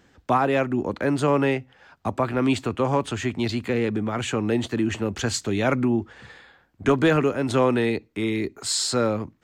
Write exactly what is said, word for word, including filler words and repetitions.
Pár yardů od endzóny a pak namísto toho, co všichni říkají, by Marshawn Lynch, který už měl přes sto yardů, doběhl do endzóny i s